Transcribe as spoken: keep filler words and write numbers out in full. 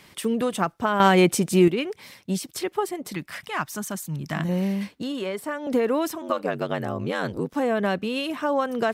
중도 좌파의 지지율은 이십칠 퍼센트를 크게 앞서섰습니다. 네. 이 예상대로 선거 결과가 나오면 우파 연합이 하원과